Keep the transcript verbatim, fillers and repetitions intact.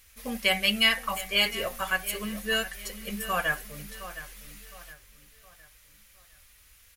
der Menge, auf der die Operation wirkt, im Vordergrund.